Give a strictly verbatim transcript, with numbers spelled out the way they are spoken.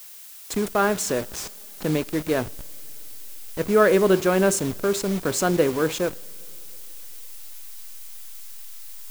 two five six to make your gift. If you are able to join us in person for Sunday worship,